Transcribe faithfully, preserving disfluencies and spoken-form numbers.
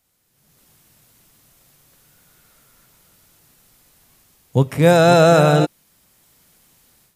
وكان